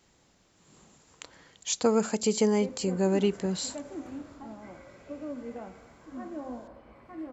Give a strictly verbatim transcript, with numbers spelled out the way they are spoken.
что вы хотите найти говори пес